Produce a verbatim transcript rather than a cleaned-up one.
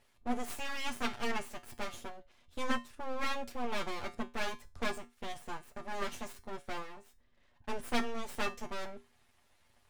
With a serious and earnest expression, he looked from one to another of the bright, pleasant faces of malicious schoolfellows, and suddenly said to them,